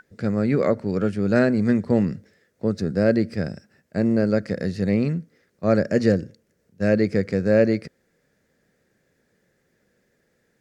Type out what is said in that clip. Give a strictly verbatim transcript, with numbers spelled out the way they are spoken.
كما يؤك رجلان منكم قلت ذلك أن لك أجرين قال أجل ذلك كذلك